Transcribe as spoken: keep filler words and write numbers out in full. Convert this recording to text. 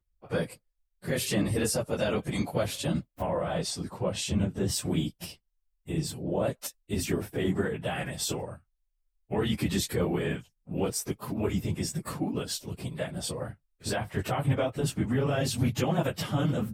topic. Christian, hit us up with that opening question. All right, so the question of this week is, what is your favorite dinosaur? Or you could just go with, what's the what do you think is the coolest looking dinosaur? Because after talking about this, we realized we don't have a ton of